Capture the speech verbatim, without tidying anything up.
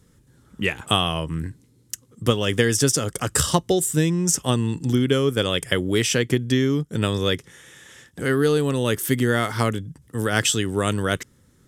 Yeah. Um, but like there's just a, a couple things on Ludo that like I wish I could do, and I was like, I really want to like figure out how to actually run retro